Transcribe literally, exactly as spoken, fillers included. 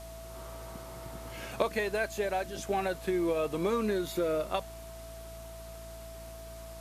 Okay, that's it. I just wanted to, uh, the moon is uh, up